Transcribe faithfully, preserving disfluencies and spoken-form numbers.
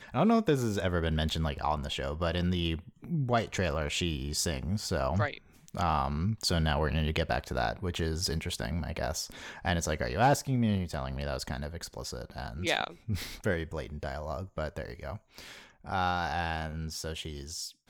I don't know if this has ever been mentioned like on the show, but in the White trailer, she sings. So right. Um, so now we're going to get back to that, which is interesting, I guess. And it's like, are you asking me? Are you telling me? That was kind of explicit and yeah, very blatant dialogue, but there you go. Uh, and so she's